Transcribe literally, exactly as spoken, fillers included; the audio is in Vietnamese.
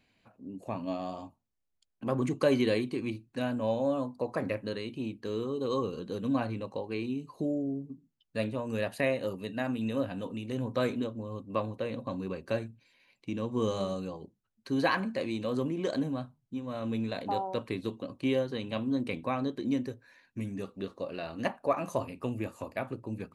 khoảng uh, ba bốn chục cây gì đấy, tại vì à, nó có cảnh đẹp ở đấy. Thì tớ, tớ ở ở nước ngoài thì nó có cái khu dành cho người đạp xe. Ở Việt Nam mình nếu ở Hà Nội thì lên Hồ Tây cũng được, một vòng Hồ Tây nó khoảng mười bảy cây. Thì nó vừa kiểu thư giãn ấy, tại vì nó giống đi lượn thôi mà, nhưng mà mình lại được tập Ờ, thể dục nọ kia, rồi ngắm những cảnh quan rất tự nhiên thôi. Mình được được gọi là ngắt quãng khỏi cái công việc, khỏi cái áp lực công việc.